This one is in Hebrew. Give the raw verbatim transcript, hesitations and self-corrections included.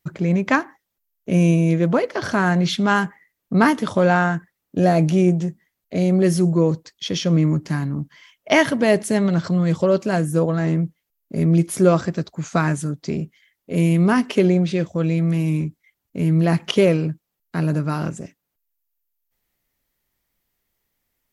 בקליניקה, ובואי ככה נשמע מה את יכולה להגיד לזוגות ששומעים אותנו, איך בעצם אנחנו יכולות לעזור להם לצלוח את התקופה הזאת, מה הכלים שיכולים להקל על הדבר הזה.